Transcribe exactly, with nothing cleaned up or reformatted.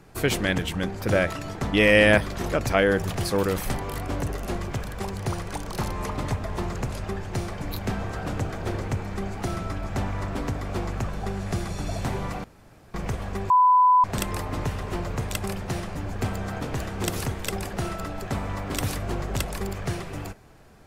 Fish management today. Yeah, got tired, sort of.